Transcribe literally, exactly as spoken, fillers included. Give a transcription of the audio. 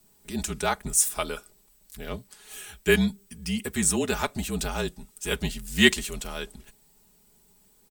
Into Darkness falle. Ja? Denn die Episode hat mich unterhalten. Sie hat mich wirklich unterhalten.